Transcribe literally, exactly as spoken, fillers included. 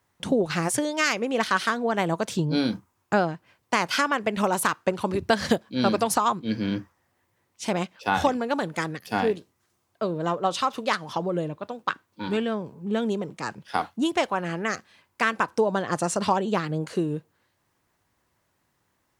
ถูกหาซื้อง่ายไม่มีราคาค่างวดอะไรเราก็ทิ้งเออแต่ถ้ามันเป็นโทรศัพท์เป็นคอมพิวเตอร์เราก็ต้องซ่อมใช่ไหมคนมันก็เหมือนกันอ่ะคือเออเราเราชอบทุกอย่างของเขาหมดเลยเราก็ต้องปรับด้วยเรื่องเรื่องนี้เหมือนกันยิ่งไปกว่านั้นอ่ะการปรับตัวมันอาจจะสะท้อนอีกอย่างนึงคือ